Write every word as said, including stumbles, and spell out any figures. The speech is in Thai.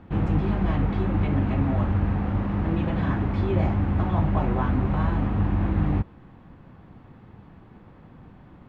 จริงๆที่ทำงานทุกที่มันเป็นเหมือนกันหมดมันมีปัญหาทุกที่แหละต้องลองปล่อยวางดูบ้าง